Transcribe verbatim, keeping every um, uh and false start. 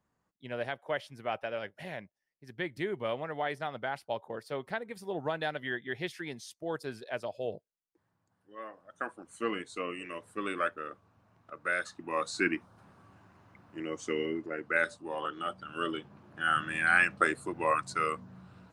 you know, they have questions about that. They're like, man, he's a big dude, but I wonder why he's not on the basketball court. So it kind of gives a little rundown of your, your history in sports as, as a whole. Well, I come from Philly, so, you know, Philly like a, a basketball city, you know, so it was like basketball or nothing, really. You know what I mean? I didn't play football until